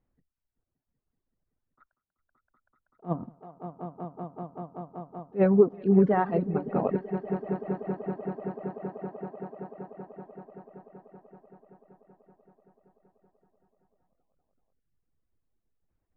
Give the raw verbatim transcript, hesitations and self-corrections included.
嗯，对，物物价还是蛮高的。